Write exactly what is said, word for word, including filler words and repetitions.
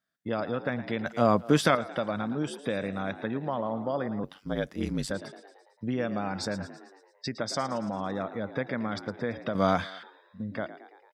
ja jotenkin äh, pysäyttävänä mysteerinä, että Jumala on valinnut meidät ihmiset viemään sen, sitä sanomaa ja, ja tekemään sitä tehtävää, minkä